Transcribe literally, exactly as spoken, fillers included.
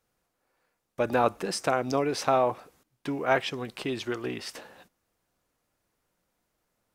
But now this time, notice how do action when key is released.